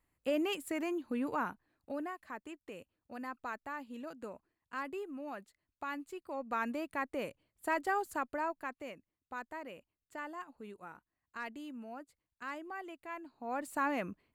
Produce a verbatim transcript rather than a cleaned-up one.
ᱮᱱᱮᱡ ᱥᱮᱨᱮᱧ ᱦᱩᱭᱩᱜᱼᱟ ᱚᱱᱟ ᱠᱷᱟᱹᱛᱤᱨ ᱛᱮ ᱚᱱᱟ ᱯᱟᱛᱟ ᱦᱤᱞᱳᱜ ᱫᱚ ᱟᱹᱰᱤ ᱢᱚᱸᱡᱽ ᱯᱟᱧᱪᱤ ᱠᱚ ᱵᱟᱸᱫᱮ ᱠᱟᱛᱮᱜ ᱥᱟᱡᱟᱣ ᱥᱟᱯᱲᱟᱣ ᱠᱟᱛᱮᱫ ᱯᱟᱛᱟ ᱨᱮ ᱪᱟᱞᱟᱜ ᱦᱩᱭᱩᱜᱼᱟ ᱾ ᱟᱹᱰᱤ ᱢᱚᱸᱡᱽ ᱟᱭᱢᱟ ᱞᱮᱠᱟᱱ ᱦᱚᱲ ᱥᱟᱣᱮᱢ